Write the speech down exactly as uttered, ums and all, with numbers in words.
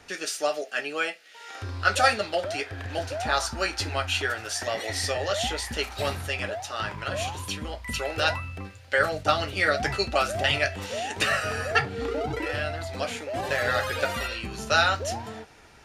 through this level anyway. I'm trying to multi multitask way too much here in this level, so let's just take one thing at a time. And I should have threw, thrown that barrel down here at the Koopas, dang it. Yeah, there's a mushroom there, I could definitely use that.